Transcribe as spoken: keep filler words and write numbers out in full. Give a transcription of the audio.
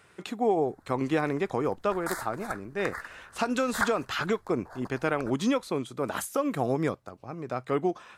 키고 경기하는 게 거의 없다고 해도 과언이 아닌데 산전수전 다 겪은 이 베테랑 오진혁 선수도 낯선 경험이었다고 합니다. 결국